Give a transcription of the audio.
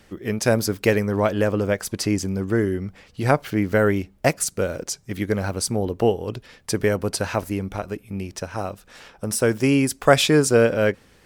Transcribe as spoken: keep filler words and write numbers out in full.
In terms of getting the right level of expertise in the room, you have to be very expert if you're going to have a smaller board to be able to have the impact that you need to have. And so these pressures are, are